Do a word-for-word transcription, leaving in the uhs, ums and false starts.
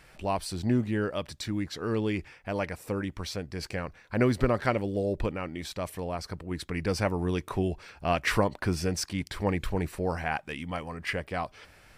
Flops his new gear up to two weeks early at like a thirty percent discount. I know he's been on kind of a lull putting out new stuff for the last couple weeks, but he does have a really cool uh, Trump Kaczynski twenty twenty-four hat that you might want to check out.